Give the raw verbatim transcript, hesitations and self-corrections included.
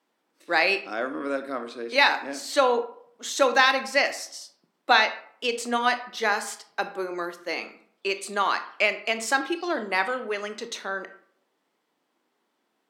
right? I remember that conversation. Yeah. yeah. So, so that exists, but it's not just a boomer thing. It's not. And, and some people are never willing to turn